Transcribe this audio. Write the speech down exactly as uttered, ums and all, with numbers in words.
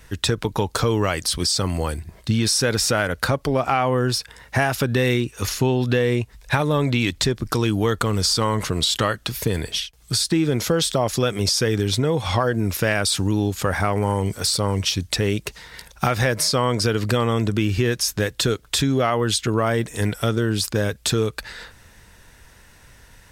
your typical co-writes with someone? Do you set aside a couple of hours, half a day, a full day? How long do you typically work on a song from start to finish? Well, Stephen, first off, let me say there's no hard and fast rule for how long a song should take. I've had songs that have gone on to be hits that took two hours to write and others that took